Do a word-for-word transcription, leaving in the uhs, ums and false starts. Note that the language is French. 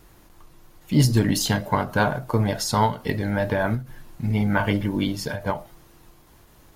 Fils de Lucien Cointat, commerçant, et de Madame, née Marie-Louise Adam.